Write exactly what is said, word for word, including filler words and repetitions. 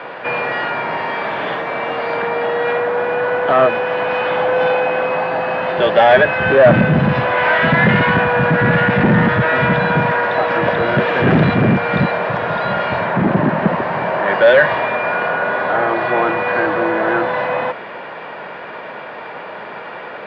Um, Still diving? Yeah. Any better? Um, one, trying to bring it around.